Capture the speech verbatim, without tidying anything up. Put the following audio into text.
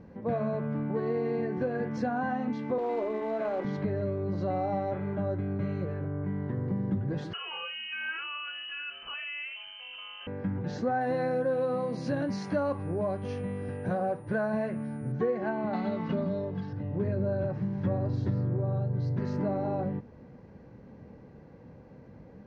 Up with the times, for our skills are not near the, the slide rules and stopwatch hard pride they have robbed. We're the first ones to start.